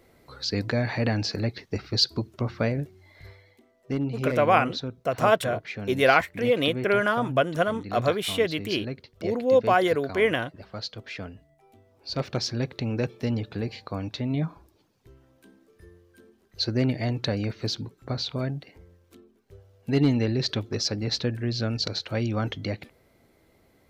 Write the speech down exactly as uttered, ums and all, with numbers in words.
So you go ahead and select the Facebook profile. Then here कृतवान् तथा च यदि राष्ट्रियनेतॄणां बन्धनम् अभविष्यदिति पूर्वोपायरूपेण the first option. So after selecting that, then you click continue. So then you enter your Facebook password. Then in the list of the suggested reasons as to why you want to deactivate,